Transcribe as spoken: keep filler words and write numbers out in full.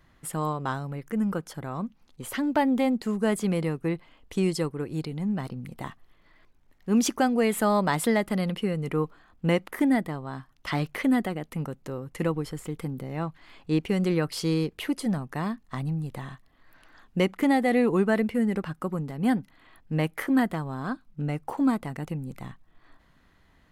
그래서 마음을 끄는 것처럼 상반된 두 가지 매력을 비유적으로 이르는 말입니다. 음식 광고에서 맛을 나타내는 표현으로 맵큰하다와 달큰하다 같은 것도 들어보셨을 텐데요. 이 표현들 역시 표준어가 아닙니다. 맵큰하다를 올바른 표현으로 바꿔본다면 매큼하다와 매콤하다가 됩니다.